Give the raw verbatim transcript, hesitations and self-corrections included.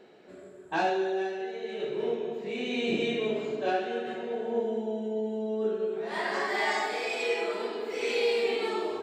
الذي هم فيه مختلفون